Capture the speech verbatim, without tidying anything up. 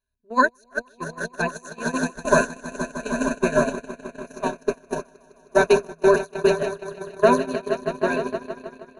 Warts are cured by steaming pork in a barrel of salted pork, rubbing the warts with it, throwing it in the road.